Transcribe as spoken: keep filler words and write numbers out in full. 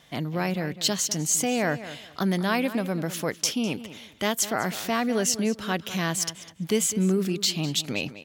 and writer Justin Sayre on the night of November fourteenth. That's for our fabulous new podcast, This Movie Changed Me.